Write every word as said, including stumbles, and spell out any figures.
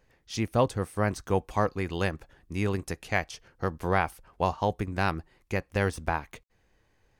She felt her friends go partly limp, kneeling to catch her breath while helping them get theirs back.